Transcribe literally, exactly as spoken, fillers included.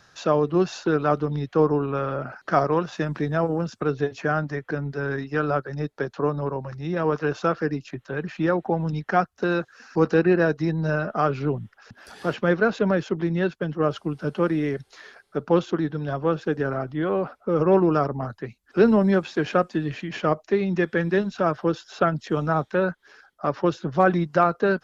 s-au dus la domnitorul Carol, se împlineau unsprezece ani de când el a venit pe tronul României, au adresat felicitări și i-au comunicat hotărârea din ajun. Aș mai vrea să mai subliniez pentru ascultătorii postului dumneavoastră de radio rolul armatei. În o mie opt sute șaptezeci și șapte, independența a fost sancționată, a fost validată